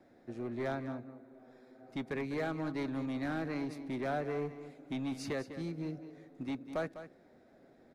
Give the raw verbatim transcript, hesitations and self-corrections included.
Giuliano, ti preghiamo di illuminare e ispirare iniziative di pace